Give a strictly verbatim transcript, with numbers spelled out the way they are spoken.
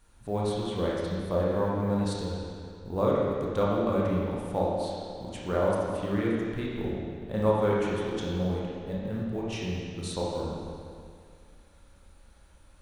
Voice was raised in favour of the minister, loaded with the double odium of faults which roused the fury of the people, and of virtues which annoyed and importuned the sovereign.